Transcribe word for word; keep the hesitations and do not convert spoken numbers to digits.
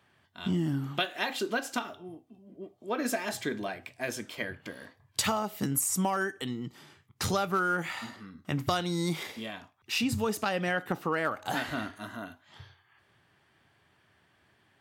Um, yeah. But actually, let's talk. What is Astrid like as a character? Tough and smart and clever mm-hmm. and funny. Yeah. She's voiced by America Ferrera. Uh-huh, uh-huh.